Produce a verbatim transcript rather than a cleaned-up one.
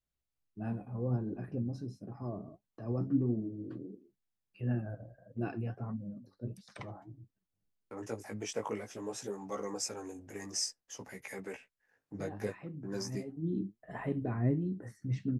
لا لا، هو الأكل المصري الصراحة توابله كده، لا ليها طعم مختلف الصراحة يعني. لو انت بتحبش تاكل اكل مصري من بره، مثلا البرنس، صبحي كابر، لا بجة، أحب الناس دي. عادي، أحب عادي بس مش من